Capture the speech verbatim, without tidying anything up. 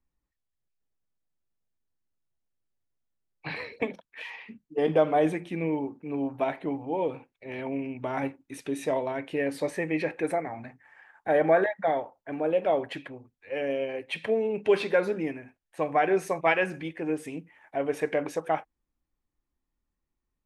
E ainda mais aqui no no bar que eu vou, é um bar especial lá que é só cerveja artesanal, né. Aí é mó legal, é mó legal, tipo, é tipo um posto de gasolina. São vários são várias bicas, assim, aí você pega o seu car